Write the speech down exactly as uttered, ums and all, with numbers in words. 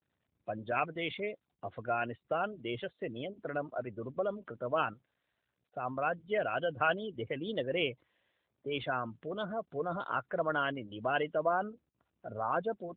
पञ्जाब देशे अफगानिस्तान् देशस्य नियन्त्रणम् अपि दुर्बलं कृतवान्। साम्राज्यराजधानी देहलीनगरे तेषां पुनः पुनः आक्रमणानि निवारितवान्। राजपूत